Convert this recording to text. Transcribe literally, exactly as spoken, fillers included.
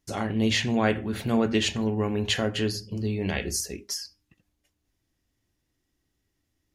are nationwide with no additional roaming charges in the United States.